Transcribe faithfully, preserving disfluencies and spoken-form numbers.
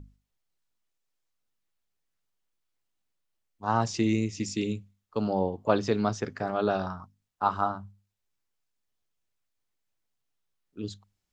Ah, sí, sí, sí. Como cuál es el más cercano a la... Ajá. Los...